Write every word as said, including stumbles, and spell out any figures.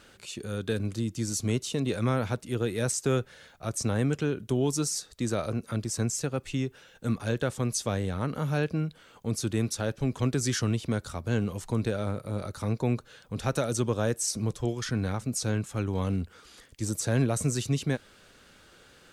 Äh, denn die, dieses Mädchen, die Emma, hat ihre erste Arzneimitteldosis dieser An- Antisens-Therapie im Alter von zwei Jahren erhalten und zu dem Zeitpunkt konnte sie schon nicht mehr krabbeln aufgrund der äh, Erkrankung und hatte also bereits motorische Nervenzellen verloren. Diese Zellen lassen sich nicht mehr